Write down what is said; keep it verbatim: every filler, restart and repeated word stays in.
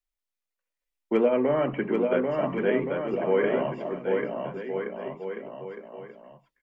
Will I learn to do that someday? The boy asked. The boy asked. The boy asked.